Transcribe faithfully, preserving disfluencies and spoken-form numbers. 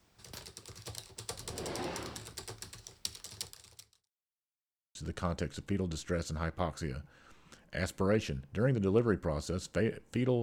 The context of fetal distress and hypoxia. Aspiration. During the delivery process, fetal